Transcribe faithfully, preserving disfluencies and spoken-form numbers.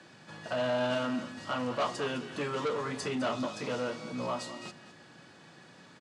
Um, and we're about to do a little routine that I've knocked together in the last